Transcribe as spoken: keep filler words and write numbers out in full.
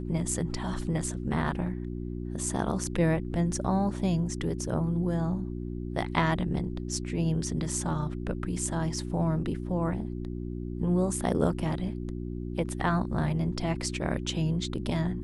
directness and toughness of matter. A subtle spirit bends all things to its own will. The adamant streams into soft but precise form before it, and whilst I look at it, its outline and texture are changed again.